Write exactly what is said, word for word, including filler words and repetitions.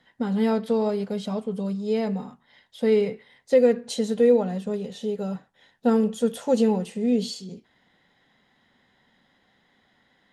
马上要做一个小组作业嘛，所以这个其实对于我来说也是一个让就促进我去预习。